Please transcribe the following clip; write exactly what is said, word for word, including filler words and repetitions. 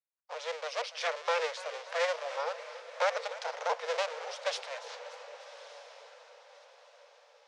Els invasors germànics de l'Imperi Romà van adoptar ràpidament l'ús d'estrès.